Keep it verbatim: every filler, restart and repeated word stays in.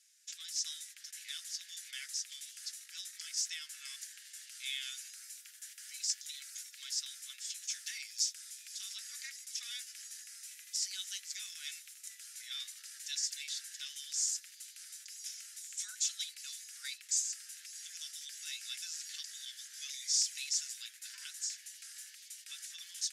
myself to the absolute maximum to build my stamina and basically improve myself on future days. So I was like, okay, try it, see how things go, and we are. Destination Telos, virtually no breaks through the whole thing. Like, there's a couple of little spaces like that, but for the most